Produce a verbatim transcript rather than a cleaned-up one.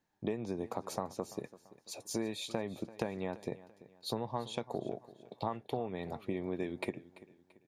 レンズで拡散させ、撮影したい物体に当て、その反射光を半透明なフィルムで受ける。